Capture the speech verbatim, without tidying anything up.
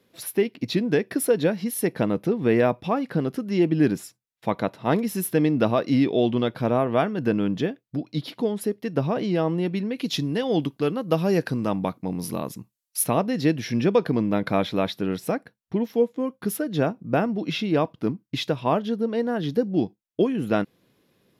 Stake için de kısaca hisse kanıtı veya pay kanıtı diyebiliriz. Fakat hangi sistemin daha iyi olduğuna karar vermeden önce bu iki konsepti daha iyi anlayabilmek için ne olduklarına daha yakından bakmamız lazım. Sadece düşünce bakımından karşılaştırırsak, Proof of Work kısaca ben bu işi yaptım, işte harcadığım enerji de bu. O yüzden